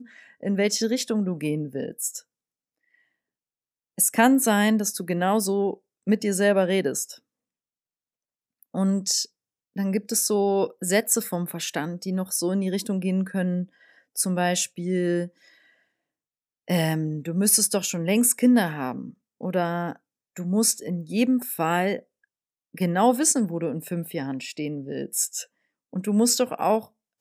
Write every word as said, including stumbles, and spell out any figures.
in welche Richtung du gehen willst. Es kann sein, dass du genauso mit dir selber redest. Und dann gibt es so Sätze vom Verstand, die noch so in die Richtung gehen können, zum Beispiel, ähm, du müsstest doch schon längst Kinder haben oder du musst in jedem Fall genau wissen, wo du in fünf Jahren stehen willst und du musst doch auch